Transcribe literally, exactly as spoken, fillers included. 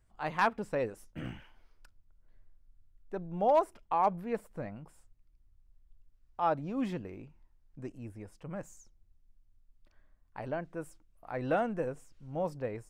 I have to say this. The most obvious things are usually the easiest to miss. I learned this I learned this most days